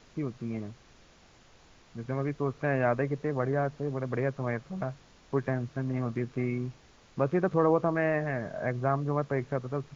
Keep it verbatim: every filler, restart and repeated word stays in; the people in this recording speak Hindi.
अच्छी होती हैं। जैसे हम अभी सोचते हैं, याद है कितने बढ़िया थे, बड़े बढ़िया समय था, कोई टेंशन नहीं होती थी। बस ये तो थोड़ा बहुत हमें एग्जाम जो हमारी परीक्षा होता था